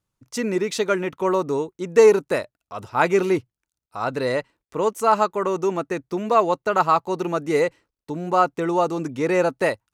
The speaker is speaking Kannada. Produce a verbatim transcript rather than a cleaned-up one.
ಹೆಚ್ಚಿನ್ ನಿರೀಕ್ಷೆಗಳ್ನಿಟ್ಕೊಳೋದು ಇದ್ದೇ ಇರುತ್ತೆ, ಅದ್ ಹಾಗಿರ್ಲಿ. ಆದ್ರೆ ಪ್ರೋತ್ಸಾಹ ಕೊಡೋದು ಮತ್ತೆ ತುಂಬಾ ಒತ್ತಡ ಹಾಕೋದ್ರ್ ಮಧ್ಯೆ ತುಂಬಾ ತೆಳುವಾದ್ ಒಂದ್ ಗೆರೆ ಇರತ್ತೆ.